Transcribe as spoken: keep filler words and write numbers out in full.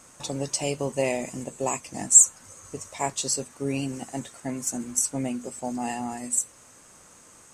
On the table there in the blackness, with patches of green and crimson swimming before my eyes.